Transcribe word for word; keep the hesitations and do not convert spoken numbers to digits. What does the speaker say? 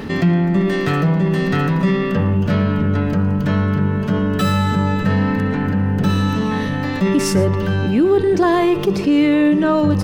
He said, "You wouldn't like it here, no, it's